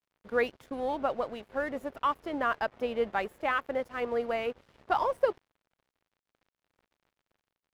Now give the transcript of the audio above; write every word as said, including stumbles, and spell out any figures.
great tool, but what we've heard is it's often not updated by staff in a timely way, but also